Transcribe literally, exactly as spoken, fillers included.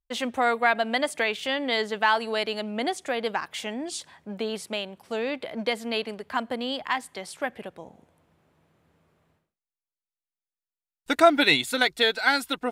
Program Administration is evaluating administrative actions. These may include designating the company as disreputable. The company selected as the